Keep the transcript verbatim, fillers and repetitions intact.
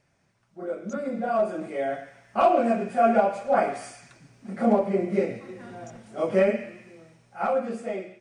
With a million dollars in here, I wouldn't have to tell y'all twice to come up here and get it. Okay? I would just say,